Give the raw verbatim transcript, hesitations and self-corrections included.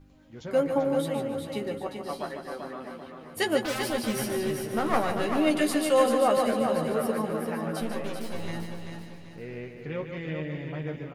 跟空屋是有直接的关系。这个这个其实蛮好玩的，因为就是说卢老师已经很多次跟我们谈，其实以前。